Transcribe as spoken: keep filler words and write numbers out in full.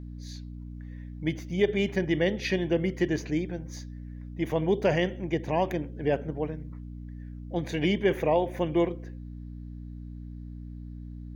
Mit dir beten die Menschen in der Mitte des Lebens, die von Mutterhänden getragen werden wollen. Unsere liebe Frau von Lourdes,